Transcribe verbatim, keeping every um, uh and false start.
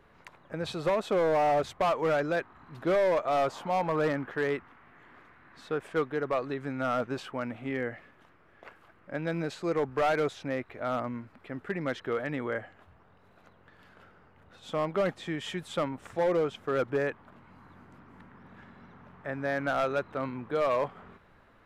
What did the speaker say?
And this is also a spot where I let go a small Malayan crate, so I feel good about leaving uh, this one here. And then this little bridle snake um, can pretty much go anywhere. So I'm going to shoot some photos for a bit and then uh, let them go.